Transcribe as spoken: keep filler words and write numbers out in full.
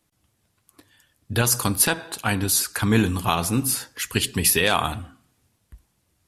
Das Konzept eines Kamillenrasens spricht mich sehr an.